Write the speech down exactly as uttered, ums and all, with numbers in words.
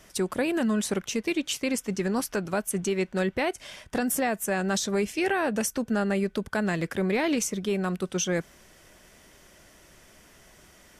Украина ноль сорок четыре четыреста девяносто двадцать девять ноль пять. Трансляция нашего эфира доступна на YouTube-канале Крым Реалии. Сергей нам тут уже